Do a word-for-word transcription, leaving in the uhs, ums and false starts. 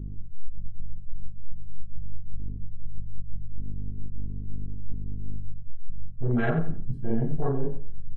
From there, it's very important